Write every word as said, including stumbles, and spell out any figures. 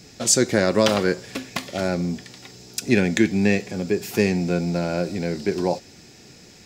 That's okay. I'd rather have it, um, you know, in good nick and a bit thin than, uh, you know, a bit rot.